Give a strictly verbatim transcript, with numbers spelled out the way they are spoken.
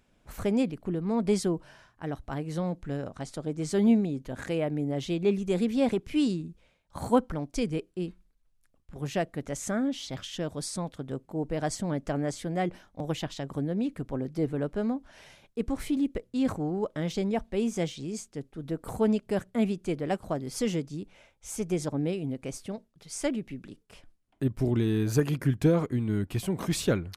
freiner l'écoulement des eaux. Alors, par exemple, restaurer des zones humides, réaménager les lits des rivières et puis replanter des haies. Pour Jacques Tassin, chercheur au Centre de coopération internationale en recherche agronomique pour le développement, et pour Philippe Hiroux, ingénieur paysagiste, tous deux chroniqueurs invités de la Croix de ce jeudi, c'est désormais une question de salut public. Et pour les agriculteurs, une question cruciale.